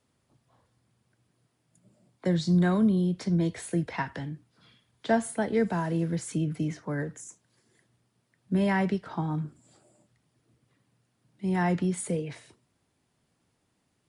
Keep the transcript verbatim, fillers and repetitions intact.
There's no need to make sleep happen. Just let your body receive these words. May I be calm. May I be safe.